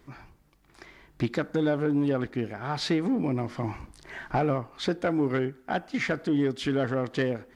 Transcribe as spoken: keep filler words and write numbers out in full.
Puis quand elle est venue, elle a dit, « Ah, c'est vous, mon enfant. » Alors, cet amoureux a-t-il chatouillé au-dessus de la jarretière